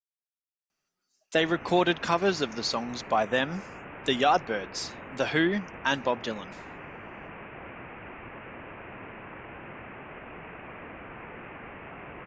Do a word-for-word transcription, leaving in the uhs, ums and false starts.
They recorded covers of the songs by Them, The Yardbirds, The Who and Bob Dylan.